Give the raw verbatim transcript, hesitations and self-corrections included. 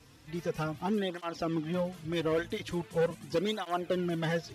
तथा अन्य निर्माण सामग्रियों में रॉयल्टी छूट और जमीन आवंटन में महज